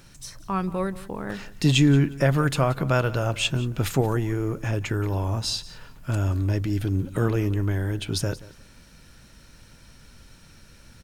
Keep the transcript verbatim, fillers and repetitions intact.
on board for. Did you ever talk about adoption before you had your loss? Um, maybe even early in your marriage? Was that